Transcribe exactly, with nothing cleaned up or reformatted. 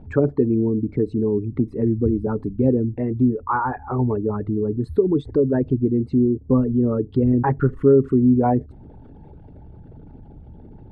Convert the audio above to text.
trust anyone because, you know, he thinks everybody's out to get him. And dude, I, oh my god, dude, like, there's so much stuff that I could get into, but, you know, again, I prefer for you guys